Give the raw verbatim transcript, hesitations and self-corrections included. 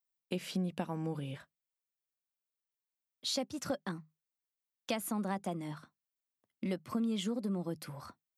et finit par en mourir. Chapitre un. Cassandra Tanner. Le premier jour de mon retour.